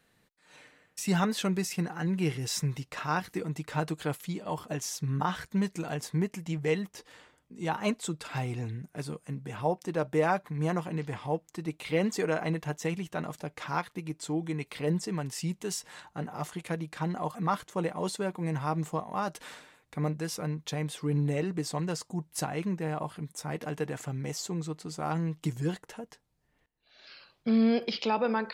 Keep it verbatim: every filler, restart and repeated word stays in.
Sie haben es schon ein bisschen angerissen, die Karte und die Kartografie auch als Machtmittel, als Mittel, die Welt ja einzuteilen. Also ein behaupteter Berg, mehr noch eine behauptete Grenze oder eine tatsächlich dann auf der Karte gezogene Grenze. Man sieht es an Afrika, die kann auch machtvolle Auswirkungen haben vor Ort. Kann man das an James Rinnell besonders gut zeigen, der ja auch im Zeitalter der Vermessung sozusagen gewirkt hat? Ich glaube, man